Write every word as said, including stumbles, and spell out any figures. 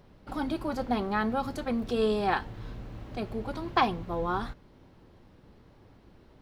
คนที่กูจะแต่งงานด้วยเขาจะเป็นเกย์อะแต่กูก็ต้องแต่งเปล่าวะ